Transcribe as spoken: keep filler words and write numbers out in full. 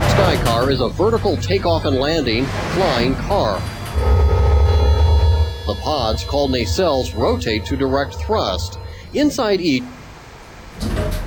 Skycar is a vertical takeoff and landing flying car. The pods, called nacelles, rotate to direct thrust. Inside each